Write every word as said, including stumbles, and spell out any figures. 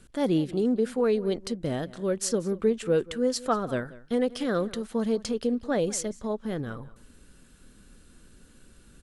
That evening, before he went to bed, Lord Silverbridge wrote to his father an account of what had taken place at Polpenno.